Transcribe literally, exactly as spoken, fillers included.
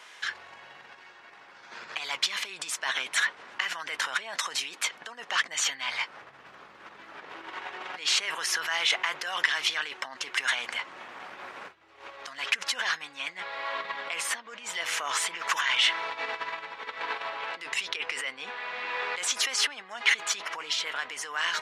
Elle a bien failli disparaître avant d'être réintroduite dans le parc national. Les chèvres sauvages adorent gravir les pentes les plus raides. Dans la culture arménienne, elles symbolisent la force et le courage. Depuis quelques années, la situation est moins critique pour les chèvres à Bézoar